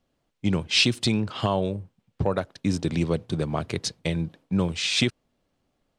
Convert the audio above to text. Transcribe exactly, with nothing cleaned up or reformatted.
you know, shifting how product is delivered to the market, and, you know, shift